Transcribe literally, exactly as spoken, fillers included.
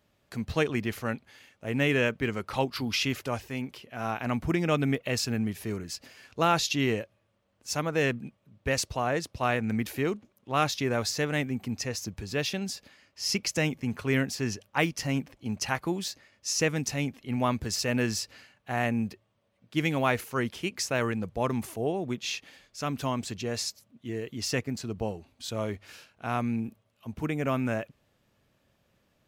completely different. They need a bit of a cultural shift, I think, uh, and I'm putting it on the Essendon midfielders. Last year, some of their best players play in the midfield. Last year, they were seventeenth in contested possessions, sixteenth in clearances, eighteenth in tackles, seventeenth in one percenters, and giving away free kicks, they were in the bottom four, which sometimes suggests you're, you're second to the ball. So um, I'm putting it on the